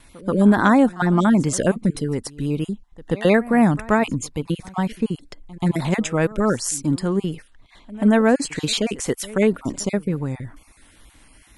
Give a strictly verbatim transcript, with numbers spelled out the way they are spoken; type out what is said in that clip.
But when the eye of my mind is open to its beauty, the bare ground brightens beneath my feet, and the hedgerow bursts into leaf, and the rose tree shakes its fragrance everywhere.